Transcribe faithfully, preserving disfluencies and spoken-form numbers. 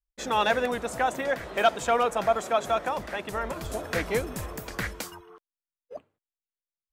On everything we've discussed here, hit up the show notes on butterscotch dot com. Thank you very much. Thank you.